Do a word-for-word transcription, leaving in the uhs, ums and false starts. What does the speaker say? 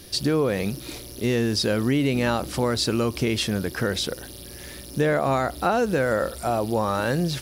it's doing is uh, reading out for us the location of the cursor. There are other uh, ones